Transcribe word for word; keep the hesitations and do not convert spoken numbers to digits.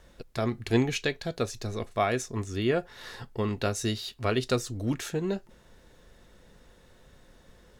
da drin gesteckt hat, dass ich das auch weiß und sehe und dass ich, weil ich das so gut finde,